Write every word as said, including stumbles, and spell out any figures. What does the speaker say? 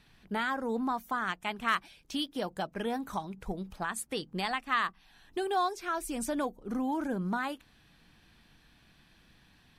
น่ารู้มาฝากกันค่ะที่เกี่ยวกับเรื่องของถุงพลาสติกเนี่ยแหละค่ะน้องๆชาวเสียงสนุกรู้หรือไม่